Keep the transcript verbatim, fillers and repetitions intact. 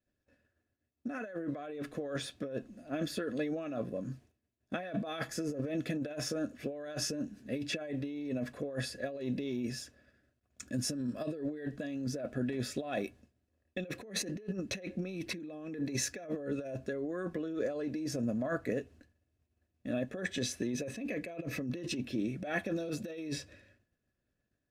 Not everybody, of course, but I'm certainly one of them. I have boxes of incandescent, fluorescent, H I D, and of course L E Ds, and some other weird things that produce light. And of course it didn't take me too long to discover that there were blue L E Ds on the market, and I purchased these. I think I got them from DigiKey. Back in those days,